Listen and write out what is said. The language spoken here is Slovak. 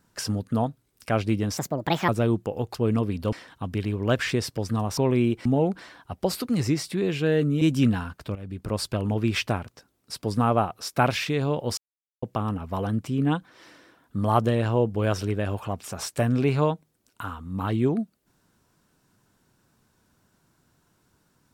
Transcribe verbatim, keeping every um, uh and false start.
smutno. Každý deň sa spolu prechádzajú po okvoj nový dom, aby ju lepšie spoznala solí domov a postupne zisťuje, že nie jediná, ktorej by prospel nový štart. Spoznáva staršieho osobného pána Valentína, mladého bojazlivého chlapca Stanleyho a Maju,